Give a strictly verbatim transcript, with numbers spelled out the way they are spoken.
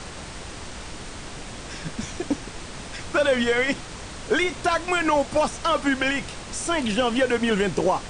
Tenez bien, oui. L'I T A C mené au poste en public cinq janvier deux mille vingt-trois.